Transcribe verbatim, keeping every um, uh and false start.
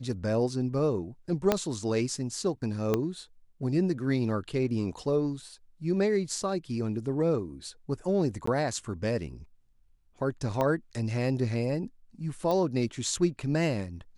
of bells and bow, and Brussels lace and silken hose. When in the green Arcadian close, you married Psyche under the rose, with only the grass for bedding. Heart to heart and hand to hand, you followed nature's sweet command,